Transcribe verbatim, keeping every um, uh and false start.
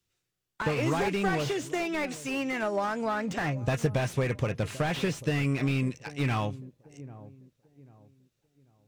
The uh, writing the freshest was, thing I've seen in a long, long time. That's the best way to put it. The freshest thing. I mean, you know,